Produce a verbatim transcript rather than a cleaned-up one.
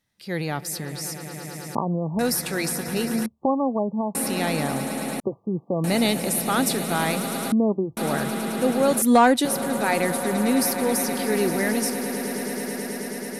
Security officers. I'm your host, Teresa Payton, former White House C I O. The C I S O Minute is sponsored by KnowBe4, the world's largest provider for new school security awareness